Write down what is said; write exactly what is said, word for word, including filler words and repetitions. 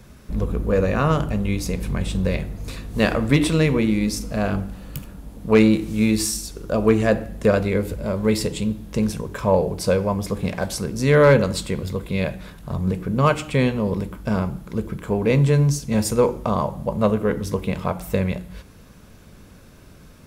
look at where they are and use the information there. Now, originally we used um, we used uh, we had the idea of uh, researching things that were cold. So one was looking at absolute zero, another student was looking at um, liquid nitrogen or li um, liquid cooled engines. You know, so the, uh, another group was looking at hypothermia.